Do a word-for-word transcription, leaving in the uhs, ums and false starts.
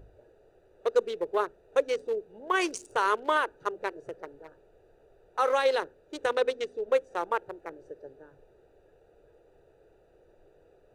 พระคัมภีร์บอกว่าพระเยซูไม่สามารถทำการอัศจรรย์ได้อะไรล่ะที่ทำให้พระเยซูไม่สามารถทำการอัศจรรย์ได้